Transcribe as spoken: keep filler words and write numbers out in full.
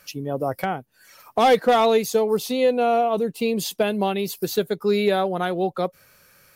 gmail dot com. All right, Crowley. So we're seeing uh, other teams spend money. Specifically, uh, when I woke up